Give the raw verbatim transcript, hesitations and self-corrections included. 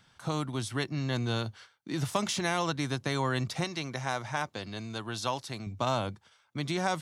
code was written and the the functionality that they were intending to have happen and the resulting bug. I mean, do you have